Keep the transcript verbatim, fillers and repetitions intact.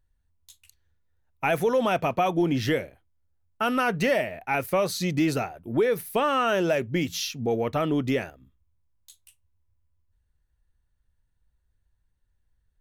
I follow my papa go Niger, and na there I first see desert wey fine like beach but water no dey am.